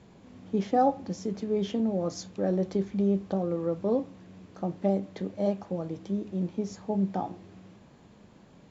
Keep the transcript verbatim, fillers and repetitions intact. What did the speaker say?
He felt the situation was relatively tolerable compared to air quality in his hometown